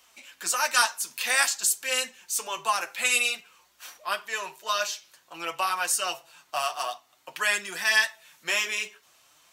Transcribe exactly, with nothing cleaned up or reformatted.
because I got some cash to spend. Someone bought a painting. I'm feeling flush. I'm going to buy myself uh, uh, a brand new hat, maybe.